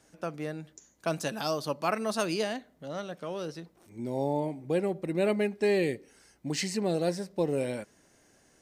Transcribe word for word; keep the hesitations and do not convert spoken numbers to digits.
también cancelados. Oparra no sabía, ¿eh? ¿Verdad? Le acabo de decir. No, bueno, primeramente, muchísimas gracias por, eh,